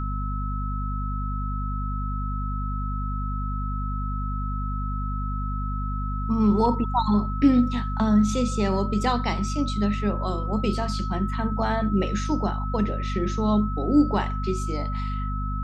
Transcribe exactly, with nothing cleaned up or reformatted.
嗯，我比较嗯，谢谢。我比较感兴趣的是，呃，我比较喜欢参观美术馆或者是说博物馆这些。